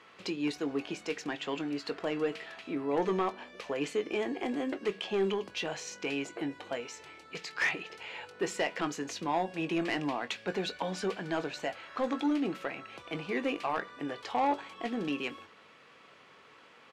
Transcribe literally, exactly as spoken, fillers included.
To use the Wiki sticks my children used to play with. You roll them up, place it in, and then the candle just stays in place. It's great. The set comes in small, medium, and large, but there's also another set called the blooming frame, and here they are in the tall and the medium.